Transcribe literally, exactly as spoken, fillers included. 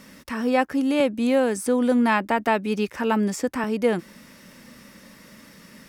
थाहैयाखैले बियो जौ लोंना दादा बिरि खालामनोसो थाहैदों.